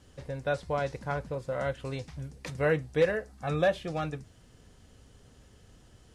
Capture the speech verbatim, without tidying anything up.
And that's why the cocktails are actually very bitter, unless you want the